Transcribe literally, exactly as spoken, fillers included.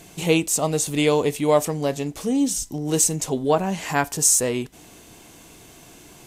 hates on this video, if you are from Legend, please listen to what I have to say.